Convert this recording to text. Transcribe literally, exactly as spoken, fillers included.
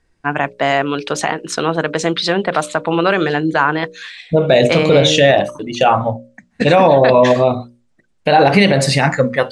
avrebbe molto senso, no? Sarebbe semplicemente pasta pomodoro e melanzane. Vabbè, il tocco da E- chef, diciamo. Però, però alla fine penso sia anche un piatto